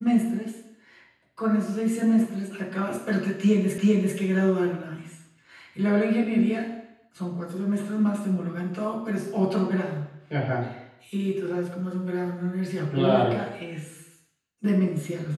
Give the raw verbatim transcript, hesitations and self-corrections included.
semestres, con esos seis semestres acabas, pero te tienes, tienes que graduar una vez. Y luego la ingeniería son cuatro semestres más, te homologan todo, pero es otro grado. Ajá. Y tú sabes cómo es un grado en una universidad pública, claro. Es demencial.